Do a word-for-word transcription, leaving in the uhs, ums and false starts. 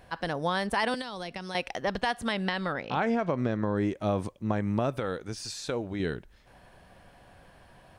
happen at once. I don't know. Like, I'm like, but that's my memory. I have a memory of my mother. This is so weird.